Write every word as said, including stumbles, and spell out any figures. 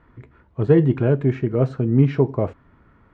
Az egyik lehetőség az, hogy mi sokkal